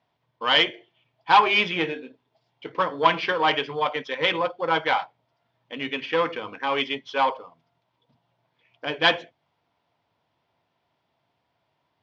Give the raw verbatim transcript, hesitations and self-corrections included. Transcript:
right? How easy is it to print one shirt like this and walk in and say, hey, look what I've got. And you can show it to them, and how easy it to sell to them. That, that's